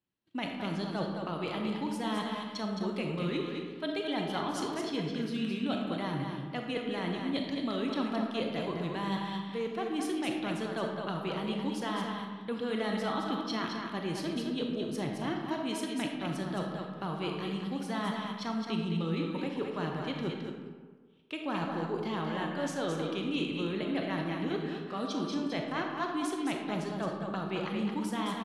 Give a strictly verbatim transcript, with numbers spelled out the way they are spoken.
Mạnh toàn dân tộc bảo vệ an ninh quốc gia trong bối cảnh mới, phân tích làm rõ sự phát triển tư duy lý luận của Đảng, đặc biệt là những nhận thức mới trong văn kiện Đại hội mười ba về phát huy sức mạnh toàn dân tộc bảo vệ an ninh quốc gia, đồng thời làm rõ thực trạng và đề xuất những nhiệm vụ giải pháp phát huy sức mạnh toàn dân tộc bảo vệ an ninh quốc gia trong tình hình mới một cách hiệu quả và thiết thực. Kết quả của hội thảo là cơ sở để kiến nghị với lãnh đạo Đảng, Nhà nước có chủ trương giải pháp phát huy sức mạnh toàn dân tộc bảo vệ an ninh quốc gia.